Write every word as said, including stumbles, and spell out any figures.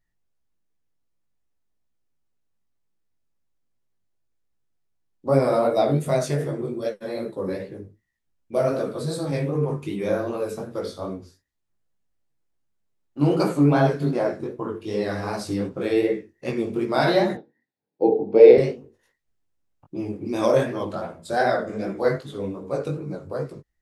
Bueno, la verdad, mi infancia fue muy buena en el colegio. Bueno, te puse esos ejemplos porque yo era una de esas personas. Nunca fui mal estudiante porque, ajá, siempre en mi primaria ocupé mm, mejores notas. O sea, primer puesto, segundo puesto, primer puesto.